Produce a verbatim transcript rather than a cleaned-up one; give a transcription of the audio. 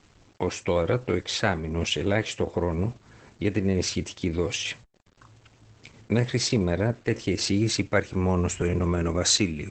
ως τώρα το εξάμηνο ως ελάχιστο χρόνο για την ενισχυτική δόση. Μέχρι σήμερα τέτοια εισήγηση υπάρχει μόνο στο Ηνωμένο Βασίλειο.